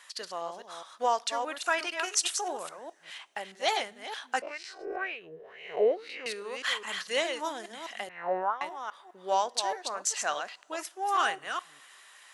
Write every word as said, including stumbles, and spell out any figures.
First of all, Walter would fight against four, and then against two, and then one, and Walter wants help with one.